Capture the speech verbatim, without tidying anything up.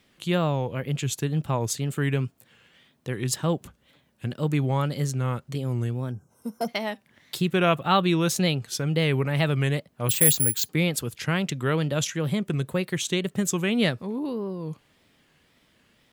y'all are interested in policy and freedom, there is hope, and Obi-Wan is not the only one. Keep it up. I'll be listening. Someday, when I have a minute, I'll share some experience with trying to grow industrial hemp in the Quaker state of Pennsylvania. Ooh.